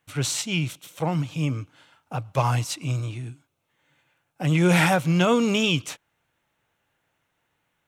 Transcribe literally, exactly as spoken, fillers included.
received from him abides in you. And you have no need